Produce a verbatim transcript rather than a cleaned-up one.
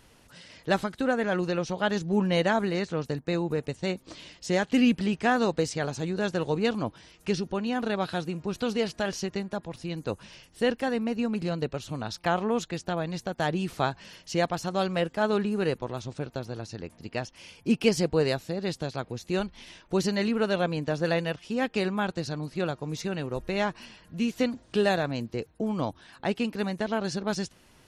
La factura de la luz de los hogares vulnerables, los del P V P C, se ha triplicado pese a las ayudas del Gobierno, que suponían rebajas de impuestos de hasta el setenta por ciento. Cerca de medio millón de personas. Carlos, que estaba en esta tarifa, se ha pasado al mercado libre por las ofertas de las eléctricas. ¿Y qué se puede hacer? Esta es la cuestión. Pues en el libro de herramientas de la energía, que el martes anunció la Comisión Europea, dicen claramente, uno, hay que incrementar las reservas